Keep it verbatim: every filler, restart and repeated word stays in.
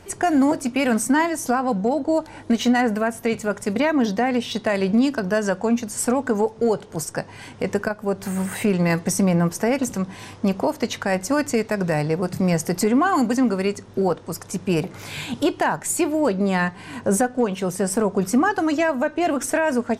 Но теперь он с нами, слава богу. Начиная с двадцать третьего октября мы ждали, считали дни, когда закончится срок его отпуска. Это как вот в фильме «По семейным обстоятельствам» не кофточка, а тетя и так далее. Вот вместо тюрьма мы будем говорить отпуск теперь. Итак, сегодня закончился срок ультиматума. Я, во-первых, сразу хочу